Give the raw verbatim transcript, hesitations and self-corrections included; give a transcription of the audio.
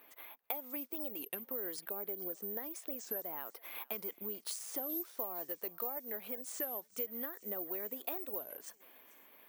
Everything in the emperor's garden was nicely set out, and it reached so far that the gardener himself did not know where the end was.